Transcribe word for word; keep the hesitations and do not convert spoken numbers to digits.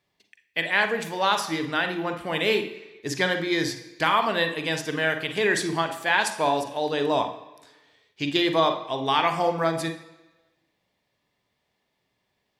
An average velocity of ninety-one point eight is going to be as dominant against American hitters who hunt fastballs all day long. He gave up a lot of home runs in